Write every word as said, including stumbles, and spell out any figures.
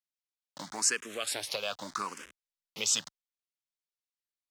On pensait pouvoir s'installer à Concorde. Mais c'est